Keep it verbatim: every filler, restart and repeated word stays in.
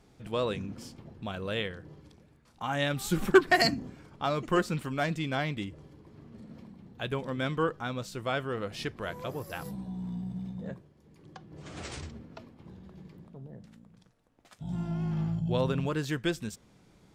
dwellings, my lair. I am Superman! I'm a person from nineteen ninety. I don't remember. I'm a survivor of a shipwreck. How about that one? Yeah. Oh, man. Well, then what is your business?